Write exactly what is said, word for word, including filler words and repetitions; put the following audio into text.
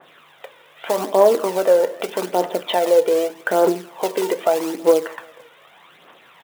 From all over the different parts of China, they come hoping to find work.